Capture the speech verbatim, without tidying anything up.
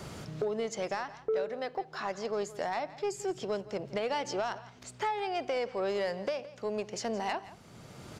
오늘 제가 여름에 꼭 가지고 있어야 할 필수 기본템 네 가지와 스타일링에 대해 보여드렸는데 도움이 되셨나요?